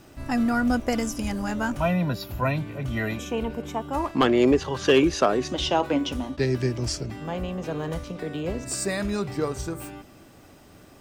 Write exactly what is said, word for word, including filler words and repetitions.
I'm Norma Perez Villanueva. My name is Frank Aguirre. Shana Pacheco. My name is Jose Isais. Michelle Benjamin. Dave Adelson. My name is Elena Tinker Diaz. Samuel Joseph.